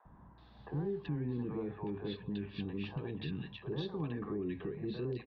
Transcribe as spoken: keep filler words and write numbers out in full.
There is no universal definition of intelligence, but everyone agrees that the